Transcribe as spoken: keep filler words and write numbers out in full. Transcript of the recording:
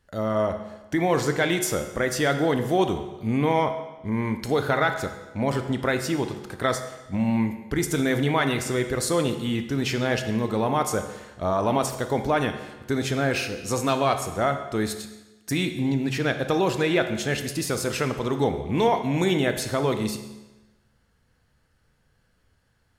Э, ты можешь закалиться, пройти огонь, воду, но м, твой характер может не пройти вот это как раз м, пристальное внимание к своей персоне, и ты начинаешь немного ломаться. Э, ломаться в каком плане? Ты начинаешь зазнаваться, да, то есть ты не начинаешь... Это ложное я, ты начинаешь вести себя совершенно по-другому. Но мы не о психологии...